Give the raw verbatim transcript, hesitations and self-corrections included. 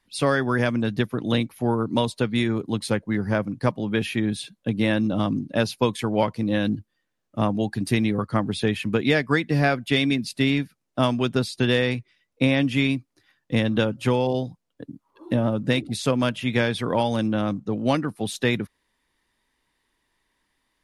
Sorry, we're having a different link for most of you. It looks like we are having a couple of issues. Again, um, as folks are walking in, um, we'll continue our conversation. But yeah, great to have Jamie and Steve um, with us today. Angie and uh, Joel, uh, thank you so much. You guys are all in uh, the wonderful state of